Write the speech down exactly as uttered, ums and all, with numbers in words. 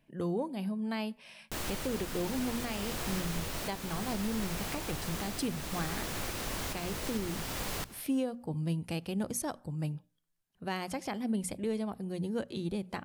Đố ngày hôm nay, cái từ được đố ngày hôm nay ấy, mình đặt nó là như một cái cách để chúng ta chuyển hóa cái từ fear của mình, cái, cái nỗi sợ của mình. Và chắc chắn là mình sẽ đưa cho mọi người những gợi ý để tạo